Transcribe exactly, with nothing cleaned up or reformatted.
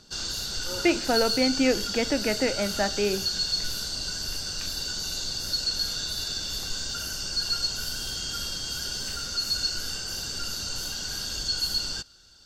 Pig fallopian tubes, getuk-getuk and satay.